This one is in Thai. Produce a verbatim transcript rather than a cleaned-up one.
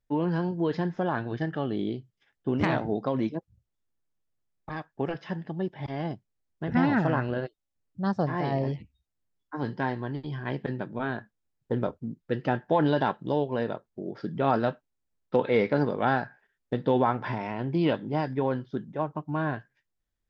ดูทั้งเวอร์ชันฝรั่งเวอร์ชันเกาหลีตัวเนี้ยโอ้โหค่ะเกาหลีก็ภาพโปรดักชันก็ไม่แพ้ไม่แพ้ห้าของฝรั่งเลยใช่น่าสนใจอันนี้น่าสนใจมันนี่ไฮเป็นแบบว่าเป็นแบบเป็นการปล้นระดับโลกเลยแบบโอ้โหสุดยอดแล้วตัวเอกก็คือแบบว่าเป็นตัววางแผนที่แบบแยบยลสุดยอดมาก